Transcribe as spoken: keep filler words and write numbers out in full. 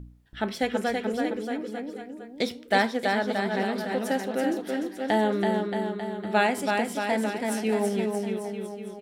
Habe ich ja gesagt, ich, gesagt, gesagt, gesagt, ich da ich jetzt gerade im Heilungsprozess bin, ähm, ähm, weiß ich, dass ich eine Beziehung